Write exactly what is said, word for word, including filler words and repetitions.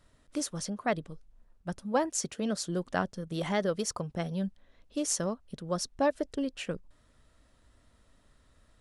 This was incredible, but when Citrinus looked at the head of his companion, he saw it was perfectly true.